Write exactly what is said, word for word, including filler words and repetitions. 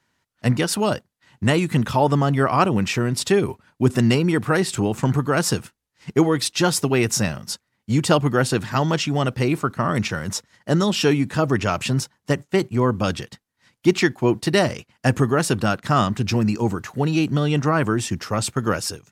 And guess what? Now you can call them on your auto insurance too with the Name Your Price tool from Progressive. It works just the way it sounds. You tell Progressive how much you want to pay for car insurance, and they'll show you coverage options that fit your budget. Get your quote today at Progressive dot com to join the over twenty-eight million drivers who trust Progressive.